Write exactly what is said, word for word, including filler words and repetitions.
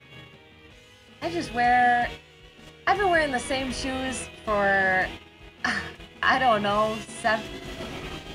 I just wear... I've been wearing the same shoes for, I don't know, seven,